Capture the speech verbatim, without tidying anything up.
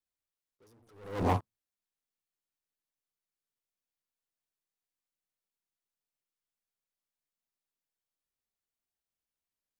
لازم تجربها.